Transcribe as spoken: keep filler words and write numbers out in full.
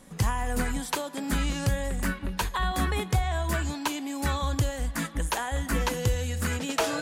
Tired when you stuck in the I won't be there when you need me one day, 'cause I'll